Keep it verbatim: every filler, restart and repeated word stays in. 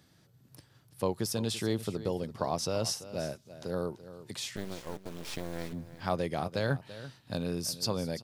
focus industry for the building process, that they're extremely open to sharing how they got there, and it is something that